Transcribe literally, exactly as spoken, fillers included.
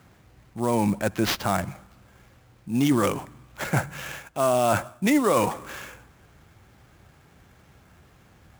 Rome at this time. Nero. uh, Nero.